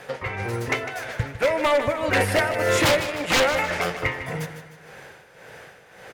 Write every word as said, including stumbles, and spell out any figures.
Though my world is ever changing,